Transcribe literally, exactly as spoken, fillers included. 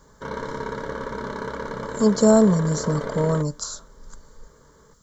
идеальный незнакомец